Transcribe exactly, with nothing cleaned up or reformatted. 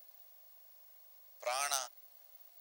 ಪ್ರಾಣ